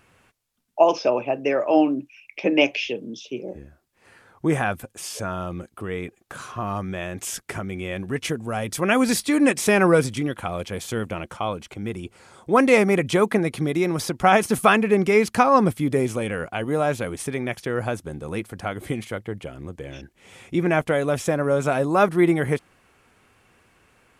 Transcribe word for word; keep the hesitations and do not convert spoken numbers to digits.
also had their own connections here. Yeah. We have some great comments coming in. Richard writes, when I was a student at Santa Rosa Junior College, I served on a college committee. One day I made a joke in the committee and was surprised to find it in Gay's column a few days later. I realized I was sitting next to her husband, the late photography instructor, John LeBaron. Even after I left Santa Rosa, I loved reading her history.